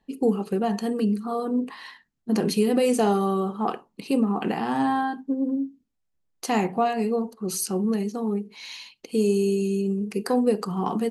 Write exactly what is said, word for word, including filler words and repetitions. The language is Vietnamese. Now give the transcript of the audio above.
phù hợp với bản thân mình hơn. Và thậm chí là bây giờ họ khi mà họ đã trải qua cái cuộc, cuộc sống đấy rồi thì cái công việc của họ bây